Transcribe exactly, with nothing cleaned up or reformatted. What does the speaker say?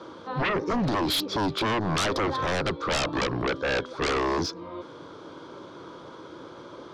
Your English teacher might have had a problem with that phrase.